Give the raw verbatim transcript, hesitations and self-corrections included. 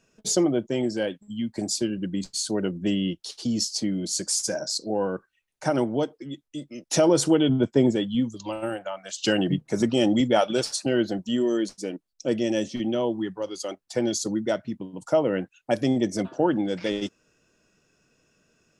some of the things that you consider to be sort of the keys to success, or kind of what, tell us what are the things that you've learned on this journey? Because again, we've got listeners and viewers, and again, as you know, we're Brothers on Tennis, so we've got people of color, and I think it's important that they